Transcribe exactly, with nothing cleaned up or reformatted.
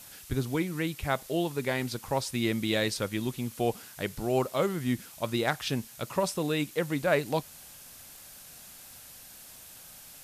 because we recap all of the games across the N B A. So if you're looking for a broad overview of the action across the league every day, lock